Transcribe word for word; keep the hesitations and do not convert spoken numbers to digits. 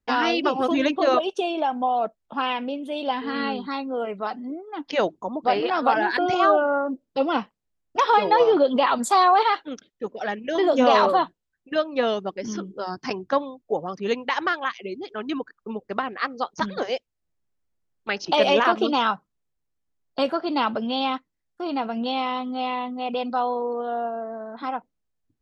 Ờ, hay gì, bằng phù thủy Phương linh Phương được. Mỹ Chi là một, Hòa Minzy là hai, Ừ, hai người vẫn kiểu có một vẫn cái là gọi vẫn là ăn cứ theo, đúng rồi. Nó hơi kiểu nói ờ, gượng gạo làm sao ấy ha, ừ, kiểu gọi là nó nương gượng gạo nhờ, phải không? nương nhờ vào cái sự Ừ. ờ, thành công của Hoàng Thùy Linh đã mang lại đến ấy, nó như một cái- một cái bàn ăn dọn sẵn Ừ. rồi ấy, mày chỉ Ê, cần ê, có làm khi thôi. nào ê có khi nào bà nghe có khi nào bà nghe nghe nghe Đen Vâu uh, hát không?